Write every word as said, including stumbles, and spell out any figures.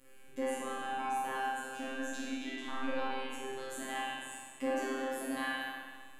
This will allow styles to choose to reach your target audience with Listen Apps. Go to Listen App.